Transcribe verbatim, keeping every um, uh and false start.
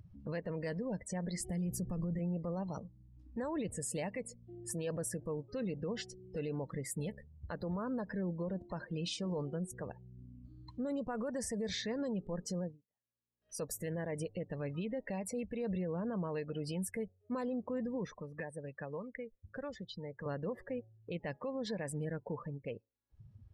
В этом году Октябрь столицу погодой не баловал. На улице слякоть, с неба сыпал то ли дождь, то ли мокрый снег, а туман накрыл город похлеще лондонского. Но непогода совершенно не портила вид. Собственно, ради этого вида Катя и приобрела на Малой Грузинской маленькую двушку с газовой колонкой, крошечной кладовкой и такого же размера кухонькой.